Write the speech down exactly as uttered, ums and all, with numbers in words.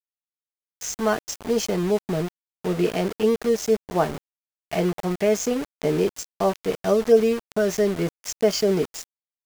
Smart Nation movement will be an inclusive one, encompassing the needs of the elderly person with special needs.